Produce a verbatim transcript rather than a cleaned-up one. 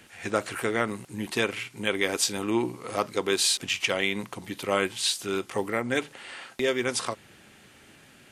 հետաքրքրական նյութեր ներկայացնելու հատկապես բջջային computerized programներ եւ իրենց